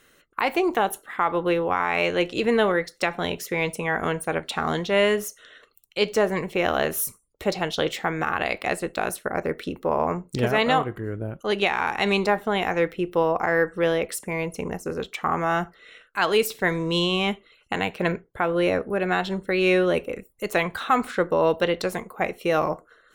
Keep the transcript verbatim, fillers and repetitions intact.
I think that's probably why, like, even though we're definitely experiencing our own set of challenges, it doesn't feel as potentially traumatic as it does for other people. Yeah, I know, I would agree with that. Like, yeah, I mean, definitely other people are really experiencing this as a trauma. At least for me, and I can probably would imagine for you, like, it, it's uncomfortable, but it doesn't quite feel